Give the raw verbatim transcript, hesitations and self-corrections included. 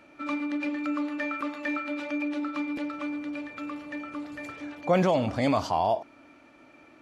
观众朋友们好。